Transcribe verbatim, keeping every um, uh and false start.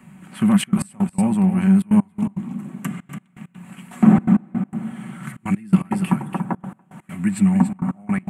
So we've actually got cell doors over here as well. Man, these are, these are like the original ornate